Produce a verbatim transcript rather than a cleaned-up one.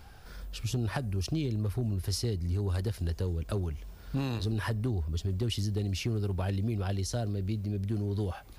باش نحدوا شنو هي المفهوم الفساد اللي هو هدفنا توا الاول. لازم نحدوه باش ما نبداوش زاد نمشيو نضربوا على اليمين وعلى اليسار ما بيدي ما بدون وضوح.